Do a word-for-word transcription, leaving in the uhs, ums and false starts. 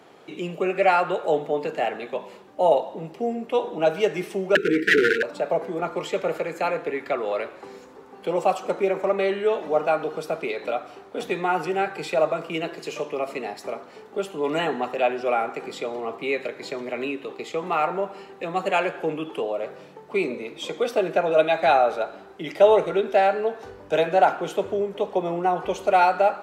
In quel grado ho un ponte termico, ho un punto, una via di fuga per il calore, cioè proprio una corsia preferenziale per il calore. Te lo faccio capire ancora meglio guardando questa pietra. Questo immagina che sia la banchina che c'è sotto la finestra. Questo non è un materiale isolante, che sia una pietra, che sia un granito, che sia un marmo, è un materiale conduttore. Quindi se questo è all'interno della mia casa, il calore che ho all'interno prenderà questo punto come un'autostrada